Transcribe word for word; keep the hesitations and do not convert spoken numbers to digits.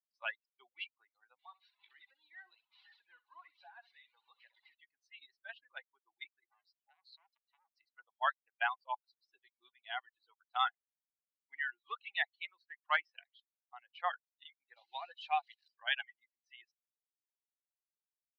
like the weekly or the monthly or even the yearly. They're really fascinating to look at because you can see, especially like with the weekly homes, all sorts of tendencies for the market to bounce off of specific moving averages over time. When you're looking at candlestick price action on a chart, you can get a lot of choppiness, right? I mean, you can see it's